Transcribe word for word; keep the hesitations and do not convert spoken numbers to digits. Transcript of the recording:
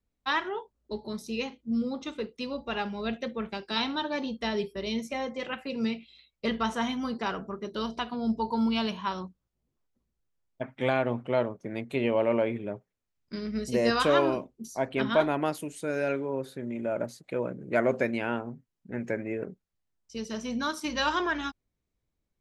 carro o consigues mucho efectivo para moverte, porque acá en Margarita, a diferencia de Tierra Firme, el pasaje es muy caro porque todo está como un poco muy alejado. Ah, claro, claro, tienen que llevarlo a la isla. Ujú, si De te vas a... hecho, aquí en Ajá. Panamá sucede algo similar, así que bueno, ya lo tenía entendido. Sí, o sea, si no, si te vas a manejar